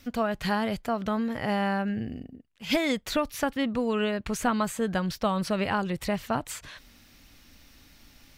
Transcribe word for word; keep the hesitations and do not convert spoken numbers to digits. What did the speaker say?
Ta ett här, ett av dem. Eh, Hej, trots att vi bor på samma sida om stan så har vi aldrig träffats.